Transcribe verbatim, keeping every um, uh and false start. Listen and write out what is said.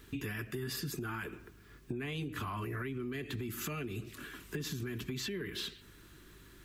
that this is not name-calling or even meant to be funny. This is meant to be serious.